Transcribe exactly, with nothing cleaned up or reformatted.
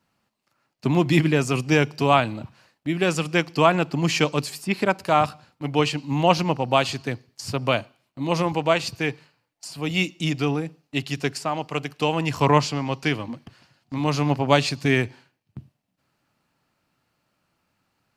Тому Біблія завжди актуальна. Біблія завжди актуальна, тому що от в цих рядках ми можемо побачити себе. Ми можемо побачити свої ідоли, які так само продиктовані хорошими мотивами. Ми можемо побачити